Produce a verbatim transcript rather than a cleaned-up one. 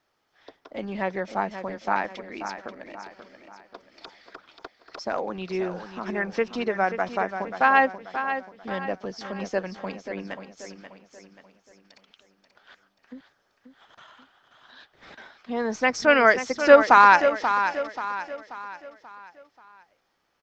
and you have your five point five degrees per minute. So when you do one hundred fifty divided by five point five, you end up with twenty-seven point three minutes. And this next one, we're at six oh five.